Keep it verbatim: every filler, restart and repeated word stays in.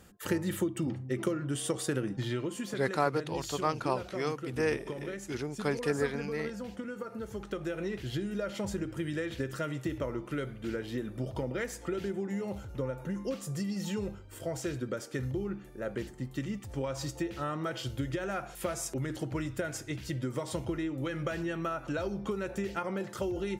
Freddy Fautou, école de sorcellerie. Rekabet ortadan kalkıyor. Bir de ürün kalitelerini... que le vingt-neuf octobre dernier, j'ai eu la chance et le privilège d'être invité par le club de la J L Bourg-en-Bresse, club évoluant dans la plus haute division française de basketball, la Betclic Elite, pour assister à un match de gala face aux Metropolitans, équipe de Vincent Collet, Wembanyama, Laou Konaté, Armel Traoré